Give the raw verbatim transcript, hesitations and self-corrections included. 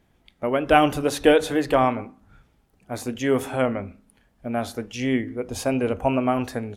that went down to the skirts of his garment, as the dew of Hermon, and as the dew that descended upon the mountains